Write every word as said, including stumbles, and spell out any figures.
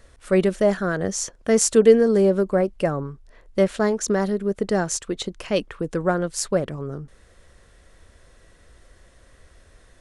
Freed of their harness, they stood in the lee of a great gum, their flanks matted with the dust which had caked with the run of sweat on them.